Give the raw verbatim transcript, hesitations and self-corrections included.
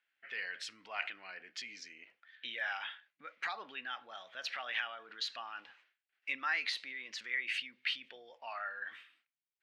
there. It's in black and white. It's easy. Yeah, but probably not well. That's probably how I would respond. In my experience, very few people are